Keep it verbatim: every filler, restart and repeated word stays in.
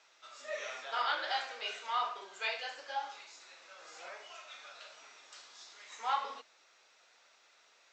Don't underestimate small boobs, right, Jessica? Small boobs.